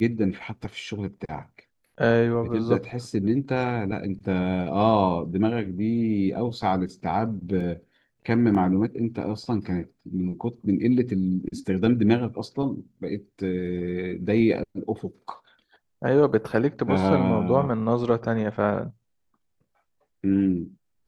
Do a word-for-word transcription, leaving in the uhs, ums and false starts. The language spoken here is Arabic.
جدا في حتى في الشغل بتاعك. ايوه بتبدأ بالظبط. تحس ان انت، لا انت اه دماغك دي اوسع لاستيعاب آه، كم معلومات انت اصلا كانت من كتر من قلة استخدام دماغك اصلا بقيت آه، ضيق الافق. ايوه بتخليك تبص الموضوع ف من نظرة تانية فعلا. مم.